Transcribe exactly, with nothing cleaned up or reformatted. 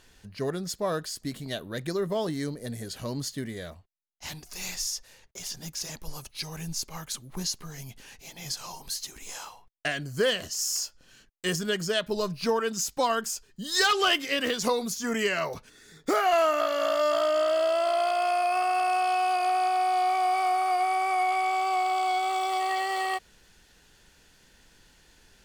Jordin Sparks speaking at regular volume in his home studio. And this is an example of Jordin Sparks whispering in his home studio. And this is an example of Jordin Sparks yelling in his home studio.